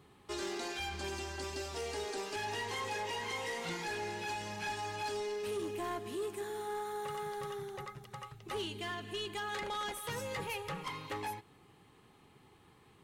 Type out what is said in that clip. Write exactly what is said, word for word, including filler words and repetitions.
भीगा भीगा भीगा भीगा मौसम है,